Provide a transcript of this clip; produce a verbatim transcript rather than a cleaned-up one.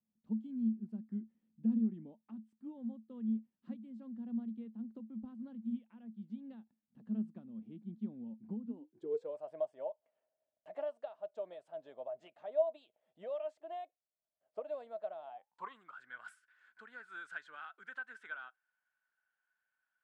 時にうざく、誰よりも熱くをモットーに、ハイテンション絡まり系タンクトップパーソナリティ荒木仁が宝塚の平均気温をごど上昇させますよ。宝塚はち丁目さんじゅうごばんじ火曜日、よろしくね。それでは今からトレーニング始めます。とりあえず最初は腕立て伏せから。